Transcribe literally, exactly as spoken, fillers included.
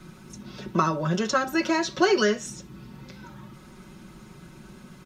my one hundred Times the Cash playlist.